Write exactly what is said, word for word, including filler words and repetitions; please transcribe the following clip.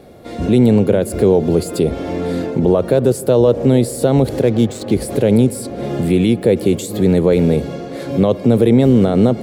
Ленинградской области. Блокада стала одной из самых трагических страниц Великой Отечественной войны, но одновременно она